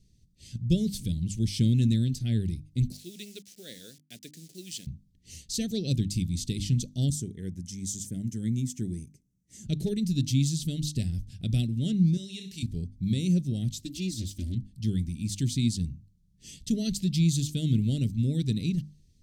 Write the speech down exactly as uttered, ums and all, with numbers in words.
Both films were shown in their entirety, including the prayer at the conclusion. Several other T V stations also aired the Jesus film during Easter week. According to the Jesus Film staff, about one million people may have watched the Jesus film during the Easter season. To watch the Jesus film in one of more than eight hundred